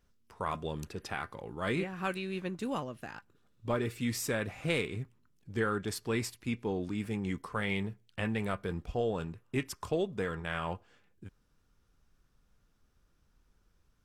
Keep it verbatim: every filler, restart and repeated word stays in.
problem to tackle, right? Yeah, how do you even do all of that? But if you said, hey, there are displaced people leaving Ukraine, ending up in Poland, it's cold there now,